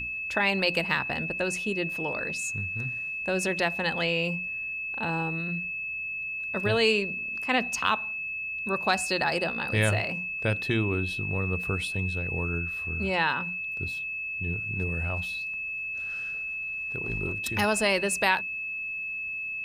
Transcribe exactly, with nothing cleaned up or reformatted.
try and make it happen. But those heated floors, mm-hmm. those are definitely um, a really yeah. kind of top requested item, I would yeah. say. That too was one of the first things I ordered for yeah. this new newer house that we moved to. I will say this bat